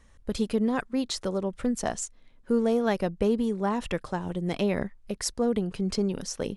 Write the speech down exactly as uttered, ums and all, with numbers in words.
but he could not reach the little princess, who lay like a baby laughter cloud in the air, exploding continuously.